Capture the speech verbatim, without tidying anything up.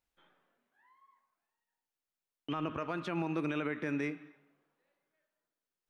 నన్ను ప్రపంచం ముందుకు నిలబెట్టింది.